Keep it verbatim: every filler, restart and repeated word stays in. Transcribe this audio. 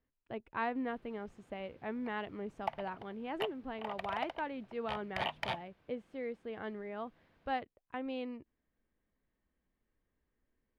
Like, I have nothing else to say. I'm mad at myself for that one. He hasn't been playing well. Why I thought he'd do well in match play is seriously unreal. But, I mean,